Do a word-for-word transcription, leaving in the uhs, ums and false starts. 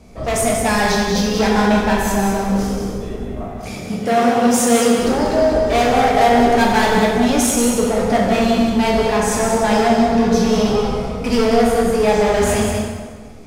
Percentagem de amamentação. Então, isso aí tudo é, é um trabalho reconhecido, como também na educação, maior número de crianças e adolescentes